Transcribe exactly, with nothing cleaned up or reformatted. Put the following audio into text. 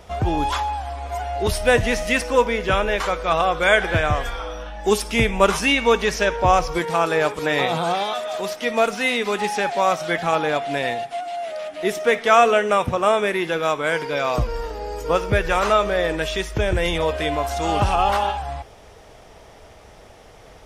पूछ। उसने जिस जिसको भी जाने का कहा बैठ गया, उसकी मर्जी वो जिसे पास बिठा ले अपने, उसकी मर्जी वो जिसे पास बिठा ले अपने। इस पे क्या लड़ना फला मेरी जगह बैठ गया, बस में जाना में नशिस्तें नहीं होती मखसूस।